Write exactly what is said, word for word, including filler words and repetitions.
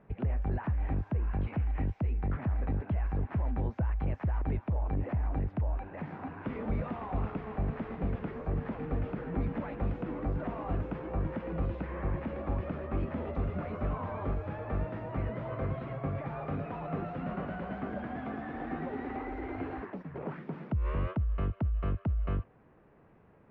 Last light, vacant, safe crown. But if the castle crumbles, I can't stop it falling down. It's falling down. Here we are. We bright, we superstars. People just raise your arms. Stand on the kiss the sky. We are the superstars.